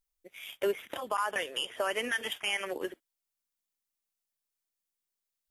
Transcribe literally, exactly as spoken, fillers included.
it was still bothering me, so I didn't understand what was